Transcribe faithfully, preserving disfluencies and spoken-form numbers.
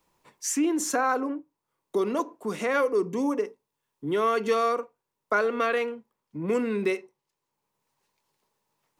Sine Saalum ko nokku heewɗo duuɗe Niodior, Palmarin, Moundé.